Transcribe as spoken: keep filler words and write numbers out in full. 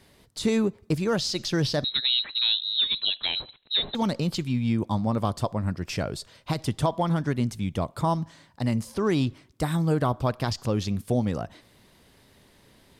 Two, if you're a six or a seven, we want to interview you on one of our top one hundred shows. Head to top one hundred interview dot com. And then three, download our podcast closing formula.